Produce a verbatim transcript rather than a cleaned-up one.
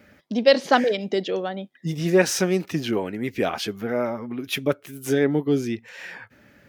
Diversamente giovani. I diversamente giovani, mi piace, bra- ci battezzeremo così.